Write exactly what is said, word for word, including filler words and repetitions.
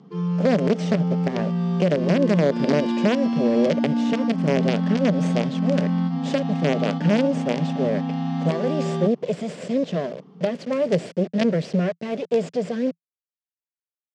Then with Shopify, get a one dollar per month trial period at shopify.com slash work. Shopify.com slash work. Quality sleep is essential. That's why the Sleep Number Smart Bed is designed